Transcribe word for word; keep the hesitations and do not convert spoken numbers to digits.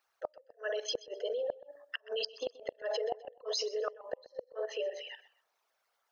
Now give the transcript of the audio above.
Permaneció detenido. Amnistía Internacional consideró un caso de conciencia.